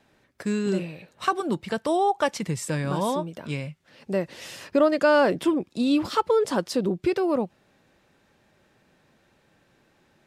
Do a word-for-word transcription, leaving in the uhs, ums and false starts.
그 네. 화분 높이가 똑같이 됐어요. 맞습니다. 예. 네. 그러니까 좀 이 화분 자체 높이도 그렇고